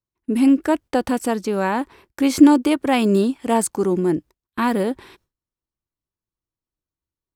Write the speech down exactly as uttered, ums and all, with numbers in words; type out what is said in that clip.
भेंकट तथाचार्यआ कृष्णदेव रायनि राजगुरुमोन आरो